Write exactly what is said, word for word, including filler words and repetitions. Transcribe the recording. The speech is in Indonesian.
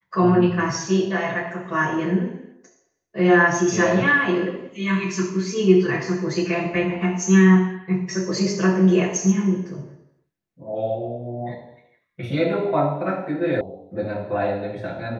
Komunikasi direct ke klien, ya Iya. sisanya ya udah kita yang eksekusi gitu, eksekusi campaign Ads-nya, eksekusi strategi Ads-nya gitu. Oh, biasanya itu kontrak gitu ya dengan kliennya misalkan